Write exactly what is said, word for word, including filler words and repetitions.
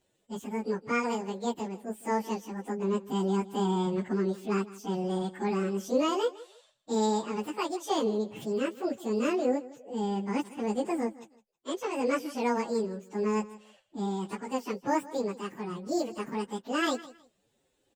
רשתות כמו פארלר וגטר וטרו סושיאל שרוצות באמת להיות מקום המפלט של כל האנשים האלה. אבל צריך להגיד שמבחינת פונקציונליות ברשת החברתית הזאת אין שם איזה משהו שלא ראינו. זאת אומרת, אתה כותב שם פוסטים, אתה יכול להגיב, אתה יכול לתת לייק,